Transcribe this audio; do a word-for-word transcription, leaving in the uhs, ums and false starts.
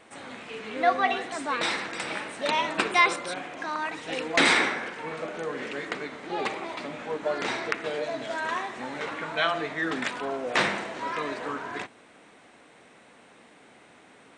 Nobody's the boss. Yeah, that's God. Going up there with a great big pool. Some poor bugger stick that in there. And when it come down to here, we fall. That's always dirt.